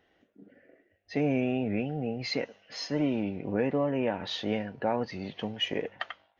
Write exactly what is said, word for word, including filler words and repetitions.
经营云林县私立维多利亚实验高级中学。